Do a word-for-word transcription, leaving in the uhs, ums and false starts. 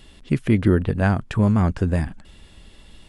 He figured it out to amount to that.